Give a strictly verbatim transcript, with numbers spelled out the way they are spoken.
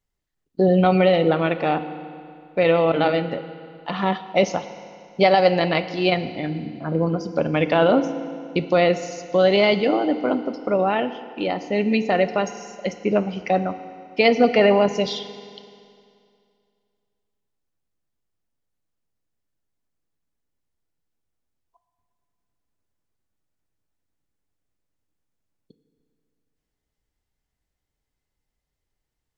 el nombre de la marca, pero la venden. Ajá, esa. Ya la venden aquí en, en algunos supermercados. Y pues podría yo de pronto probar y hacer mis arepas estilo mexicano. ¿Qué es lo que debo hacer?